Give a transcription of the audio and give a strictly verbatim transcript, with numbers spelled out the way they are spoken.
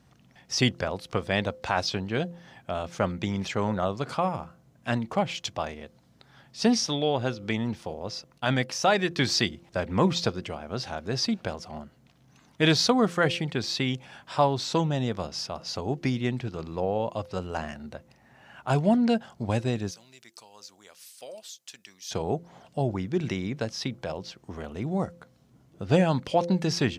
Seatbelts prevent a passenger uh, from being thrown out of the car and crushed by it. Since the law has been in force, I'm excited to see that most of the drivers have their seatbelts on. It is so refreshing to see how so many of us are so obedient to the law of the land. I wonder whether it is only because we are forced to do so, or we believe that seatbelts really work. They are important decisions.